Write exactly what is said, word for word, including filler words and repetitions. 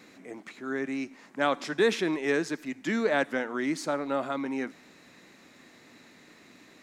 and purity. Now, tradition is, if you do Advent wreaths, I don't know how many of